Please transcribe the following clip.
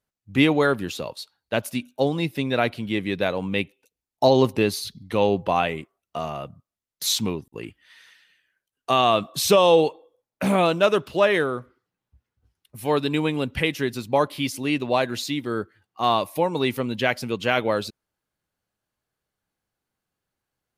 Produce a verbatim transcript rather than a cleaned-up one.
Be aware of yourselves. That's the only thing that I can give you that'll make all of this go by uh, smoothly. Uh, so another player for the New England Patriots is Marquise Lee, the wide receiver, uh, formerly from the Jacksonville Jaguars.